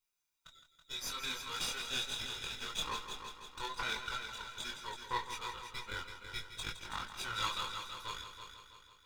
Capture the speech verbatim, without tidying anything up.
以色列和世界级研究小组都在跟踪这种矿泉的病人，并检查治疗的作用。